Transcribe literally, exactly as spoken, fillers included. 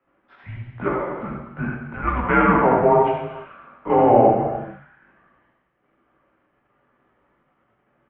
it doesn't matter how much um,